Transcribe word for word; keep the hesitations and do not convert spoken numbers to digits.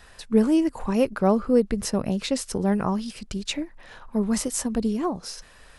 Really the quiet girl who had been so anxious to learn all he could teach her? Or was it somebody else?